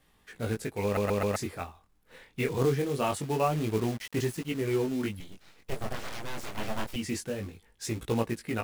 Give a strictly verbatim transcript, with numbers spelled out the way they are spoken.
na řece Colorado sychá. Je ohroženo zásobování vodou čtyřicet milionů lidí. Je systémy symptomaticky